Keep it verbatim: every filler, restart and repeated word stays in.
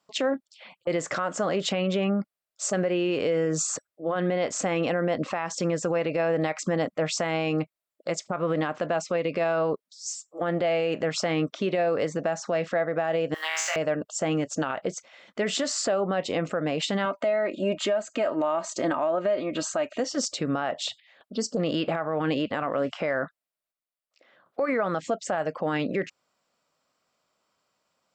culture. It is constantly changing. Somebody is one minute saying intermittent fasting is the way to go. The next minute they're saying it's probably not the best way to go. One day they're saying keto is the best way for everybody. The next day they're saying it's not. It's there's just so much information out there. You just get lost in all of it. And you're just like, this is too much. I'm just going to eat however I want to eat and I don't really care. Or you're on the flip side of the coin. You're